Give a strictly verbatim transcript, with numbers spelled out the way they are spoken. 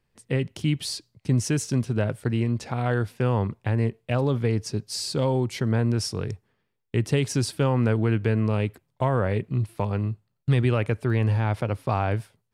it keeps consistent to that for the entire film, and it elevates it so tremendously. It takes this film that would have been like, all right and fun, maybe like a three and a half out of five,